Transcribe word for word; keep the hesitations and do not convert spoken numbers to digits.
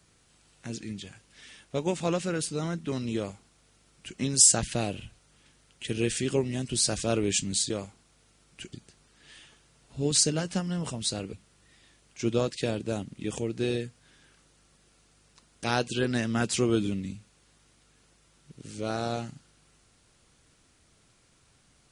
از این جهت. و گفت حالا فرستادم دنیا تو این سفر که رفیق رو میگن تو سفر بشناسی ها، حوصلت هم نمیخوام سر به جدات کردم، یه خورده قدر نعمت رو بدونی و